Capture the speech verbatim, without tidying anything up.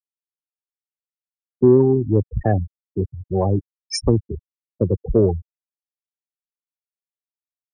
Fill your path with bright purpose for the core.